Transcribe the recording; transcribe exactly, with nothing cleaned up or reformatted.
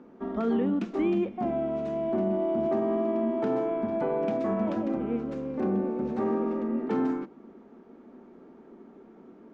pollute the air.